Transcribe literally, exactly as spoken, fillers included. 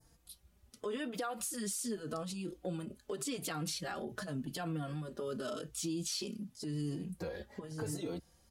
我觉得比较制式的东西，我们我自己讲起来，我可能比较没有那么多的激情，就是对，或是可是有